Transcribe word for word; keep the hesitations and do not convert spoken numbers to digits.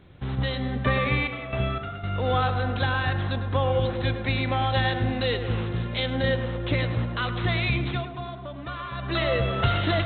Wasn't life supposed to be more than this? In this kiss, I'll change your